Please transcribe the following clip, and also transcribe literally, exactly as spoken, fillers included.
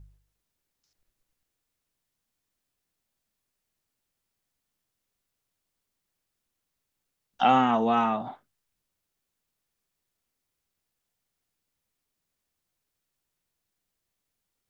Ah, wow.